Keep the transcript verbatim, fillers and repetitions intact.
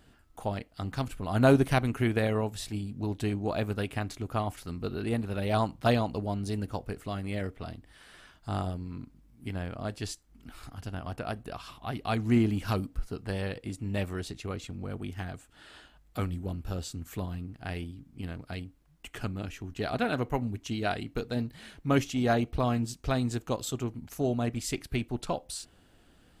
quite uncomfortable. I know the cabin crew there obviously will do whatever they can to look after them, but at the end of the day, aren't they aren't the ones in the cockpit flying the aeroplane. Um, you know, I just, I don't know. I, I, I really hope that there is never a situation where we have only one person flying a, you know, a commercial jet. I don't have a problem with G A, but then most G A planes planes have got sort of four, maybe six people tops.